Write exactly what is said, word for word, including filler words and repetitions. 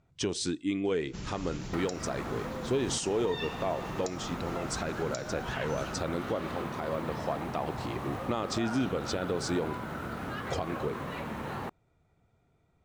就是因为他们不用载轨，所以所有的道东西通通拆过来，在台湾才能贯通台湾的环岛铁路。那其实日本现在都是用宽轨。